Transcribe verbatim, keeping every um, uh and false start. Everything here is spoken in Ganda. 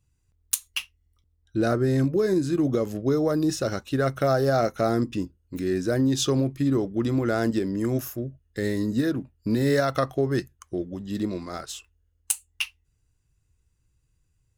Laba embwa enzirugavu bw'ewanise akakira kaayo akampi ng'ezannyisa omupiira ogulimu langi emmyufu, enjeru n'eya kakobe ogugiri mu maaso.